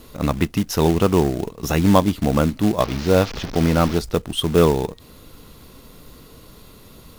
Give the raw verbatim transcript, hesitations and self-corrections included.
nabitý celou řadou zajímavých momentů a výzev. Připomínám, že jste působil